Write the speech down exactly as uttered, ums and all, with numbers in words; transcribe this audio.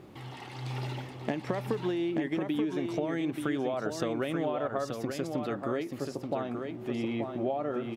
And preferably, and you're going to be using chlorine-free water. So rainwater harvesting systems are great for supplying the water